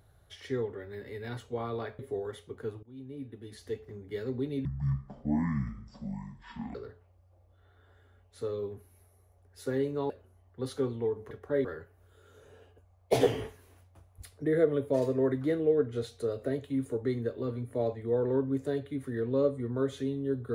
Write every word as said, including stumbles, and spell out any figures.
children, and, and that's why I like Forest, because we need to be sticking together. We need to be praying for each other. So, saying all that, let's go to the Lord and pray prayer. Dear Heavenly Father, Lord, again, Lord, just uh, thank you for being that loving Father you are. Lord, we thank you for your love, your mercy, and your grace.